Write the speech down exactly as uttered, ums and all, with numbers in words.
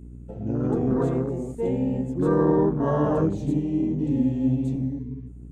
The Saints go marching in.